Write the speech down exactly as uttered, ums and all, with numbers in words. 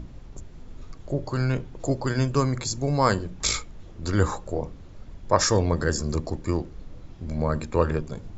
Кукольный, кукольный домик из бумаги. Пф, да легко. Пошел в магазин, докупил бумаги туалетной.